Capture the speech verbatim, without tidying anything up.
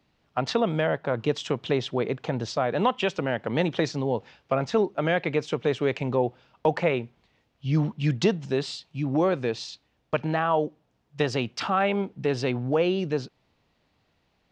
Until America gets to a place where it can decide, and not just America, many places in the world, but until America gets to a place where it can go, okay, you, you did this, you were this, but now there's a time, there's a way, there's